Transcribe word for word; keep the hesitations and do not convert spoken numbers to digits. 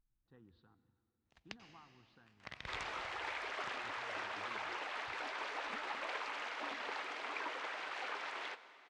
Tell you something. You know why we're saying that?